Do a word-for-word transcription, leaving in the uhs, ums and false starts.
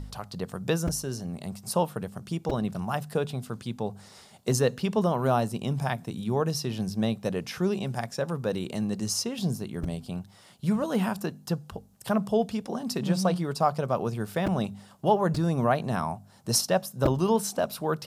talk to different businesses and, and consult for different people and even life coaching for people, is that people don't realize the impact that your decisions make, that it truly impacts everybody, and the decisions that you're making, you really have to, to pull, kind of pull people into, just mm-hmm. like you were talking about with your family. What we're doing right now, the steps, the little steps we're